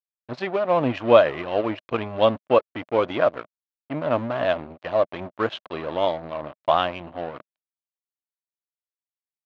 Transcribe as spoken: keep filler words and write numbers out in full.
As he went on his way, always putting one foot before the other, he met a man galloping briskly along on a fine horse.